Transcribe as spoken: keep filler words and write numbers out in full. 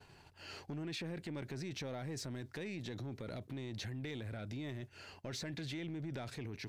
उन्होंने शहर के मरकजी चौराहे समेत कई जगहों पर अपने झंडे लहरा दिए हैं और सेंट्रल जेल में भी दाखिल हो चुके